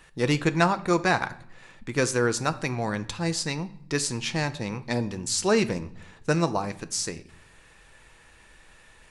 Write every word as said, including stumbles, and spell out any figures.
Yet he could not go back, because there is nothing more enticing, disenchanting, and enslaving than the life at sea.